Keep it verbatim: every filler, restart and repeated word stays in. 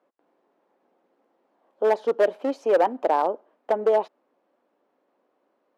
La superfície ventral també està